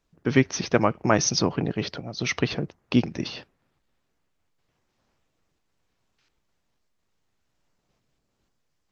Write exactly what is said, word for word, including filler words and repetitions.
bewegt sich der Markt meistens auch in die Richtung, also sprich halt gegen dich.